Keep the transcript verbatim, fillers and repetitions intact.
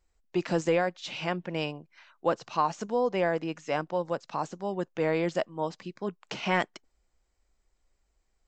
because they are championing what's possible. They are the example of what's possible with barriers that most people can't